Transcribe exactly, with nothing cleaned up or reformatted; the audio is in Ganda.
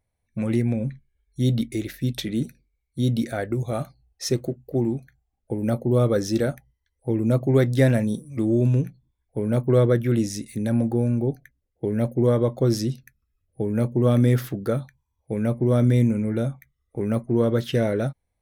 mulimu Eid el-Fitr, Eid Adhuha, Ssekukkulu, olunaku lw'abazira, olunaku lwa Janani luwumu, olunaku lw'abajulizi e Namugongo, olunaku lw'abakozi, olunaku lw'ameefuga, olunaku lw'ameenunula, olunaku lw'abakyala,